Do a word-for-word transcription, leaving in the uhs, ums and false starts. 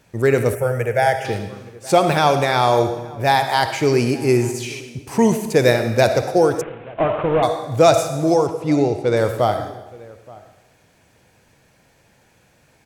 rid of affirmative action, somehow now that actually is proof to them that the courts are corrupt, thus more fuel for their fire.